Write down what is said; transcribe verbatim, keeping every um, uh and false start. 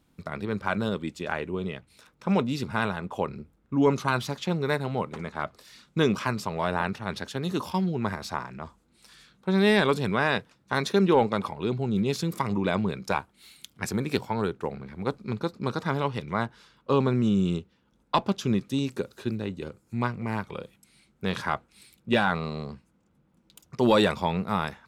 ต่างที่เป็นพาร์ทเนอร์ วี จี ไอ ด้วยเนี่ยทั้งหมดยี่สิบห้าล้านคนรวม transaction กันได้ทั้งหมดนี่นะครับ หนึ่งพันสองร้อย ล้าน transaction นี่คือข้อมูลมหาศาลเนาะเพราะฉะนั้นเราจะเห็นว่าการเชื่อมโยงกันของเรื่องพวกนี้เนี่ยซึ่งฟังดูแล้วเหมือนจะอาจจะไม่ได้เกี่ยวข้องโดยตรงนะครับมันก็มันก็มันก็ทำให้เราเห็นว่าเออมันมี opportunity เกิดขึ้นได้เยอะมากๆเลยนะครับอย่างตัวอย่างของอ่า